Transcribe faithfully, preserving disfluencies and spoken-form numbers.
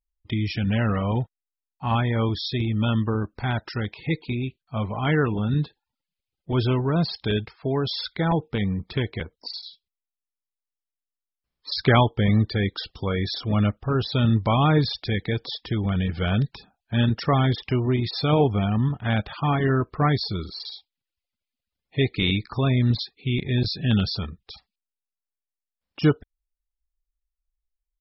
de Janeiro, I O C member Patrick Hickey of Ireland was arrested for scalping tickets. Scalping takes place when a person buys tickets to an event and tries to resell them at higher prices. Hickey claims he is innocent. Japan